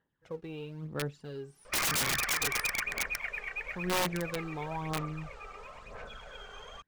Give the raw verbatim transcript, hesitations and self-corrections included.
being versus, you know, career-driven mom.